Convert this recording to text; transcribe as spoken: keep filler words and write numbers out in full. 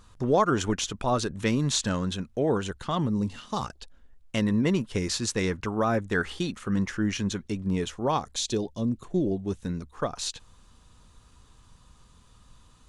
The waters which deposit vein stones and ores are commonly hot, and in many cases they have derived their heat from intrusions of igneous rock still uncooled within the crust.